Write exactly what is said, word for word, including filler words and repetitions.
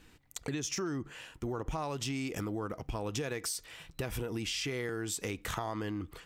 It is true, the word apology and the word apologetics definitely shares a common